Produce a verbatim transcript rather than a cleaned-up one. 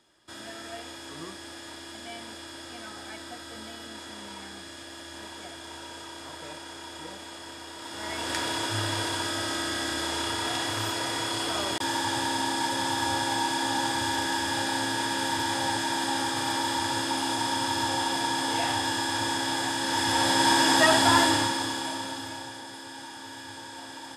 You know, right? Mm-hmm. And then, you know, I put the names in there like this. Okay. Cool. Alright.